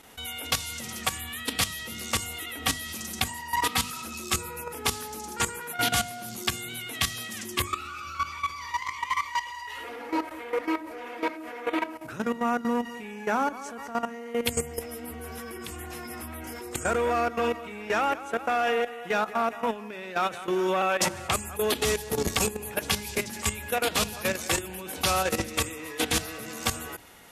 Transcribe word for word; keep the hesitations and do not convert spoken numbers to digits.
घर वालों की याद सताए, घर वालों की याद सताए या आंखों में आंसू आए, हमको देखो घूम घटी के पीकर हम कैसे मुस्काए।